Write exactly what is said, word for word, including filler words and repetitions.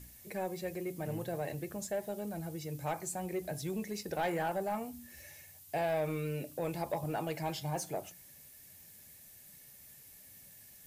habe ich ja gelebt. Meine Mutter war Entwicklungshelferin. Dann habe ich in Pakistan gelebt als Jugendliche, drei Jahre lang. Ähm, und habe auch einen amerikanischen Highschool-Abschluss.